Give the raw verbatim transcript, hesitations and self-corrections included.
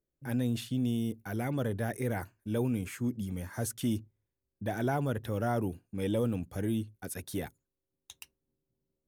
anan shine alamar da'ira launin shuɗi mai haske da alamar tauraro mai launin fari a tsakiya.